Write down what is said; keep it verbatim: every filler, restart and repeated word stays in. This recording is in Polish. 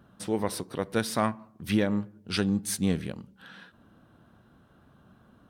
Słowa Sokratesa: wiem, że nic nie wiem.